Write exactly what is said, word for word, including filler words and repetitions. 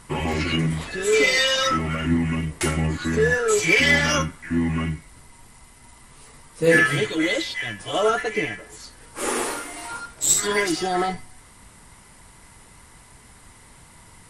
Demolition. Human. Human. Demolition. Human. Human. Make a wish and blow out the candles. Sorry, human.